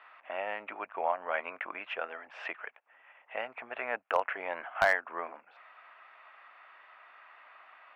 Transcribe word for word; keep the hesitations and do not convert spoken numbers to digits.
and you would go on writing to each other in secret, and committing adultery in hired rooms.